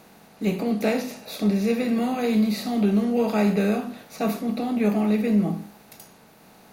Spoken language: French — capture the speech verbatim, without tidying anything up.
Les contests sont des événements réunissant de nombreux riders s'affrontant durant l'événement.